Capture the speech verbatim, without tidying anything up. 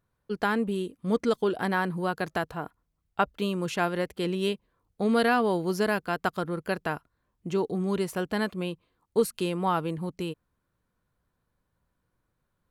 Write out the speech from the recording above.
سلطان بھی مطلق العنان ہوا کرتا تھا اپنی مشاورت کے لیے امراء و وزراء کا تقرر کرتا جو امور سلطنت میں اس کے معاون ہوتے۔